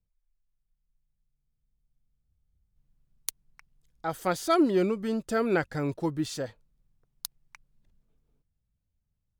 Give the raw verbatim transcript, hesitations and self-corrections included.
Afasa mmienu bi ntam na kanko bi hyɛ.